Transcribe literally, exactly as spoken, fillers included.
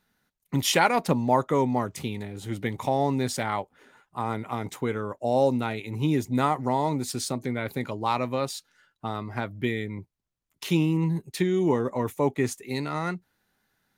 And shout out to Marco Martinez, who's been calling this out on, on Twitter all night. And he is not wrong. This is something that I think a lot of us um, have been keen to or, or focused in on.